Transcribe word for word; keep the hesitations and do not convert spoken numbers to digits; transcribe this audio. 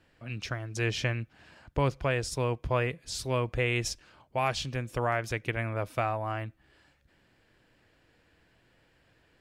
in transition. Both play a slow play, slow pace. Washington thrives at getting to the foul line.